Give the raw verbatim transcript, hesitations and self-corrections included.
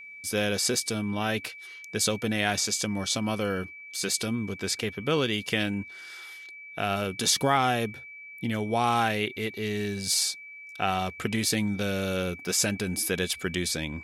that a system like this OpenAI system or some other system with this capability can uh, describe, you know, why it is uh, producing the the sentence that it's producing.